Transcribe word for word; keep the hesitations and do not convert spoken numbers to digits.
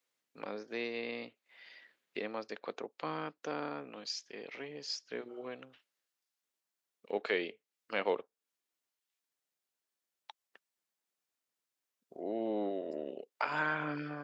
Más de... Tiene más de cuatro patas, no es terrestre, bueno. Ok, mejor. Uh, ah,